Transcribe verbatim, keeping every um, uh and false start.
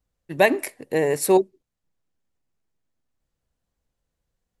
البنك، آه، سو